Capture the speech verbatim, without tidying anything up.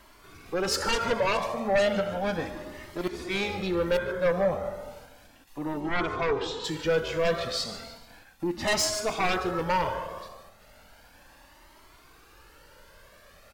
Let us cut him off from the land of the living, that his name be remembered no more. But O Lord of hosts, who judge righteously, who tests the heart and the mind,